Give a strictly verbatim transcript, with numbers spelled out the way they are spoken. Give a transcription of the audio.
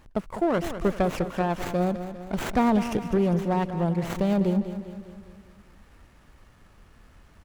"Of course," Professor Kraft said, astonished at Brien's lack of understanding.